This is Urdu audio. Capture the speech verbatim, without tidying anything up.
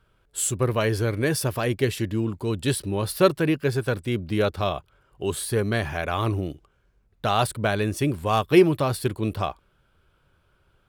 سپروائزر نے صفائی کے شیڈول کو جس مؤثر طریقے سے ترتیب دیا تھا اس سے میں حیران ہوں۔ ٹاسک بیلنسنگ واقعی متاثر کن تھا!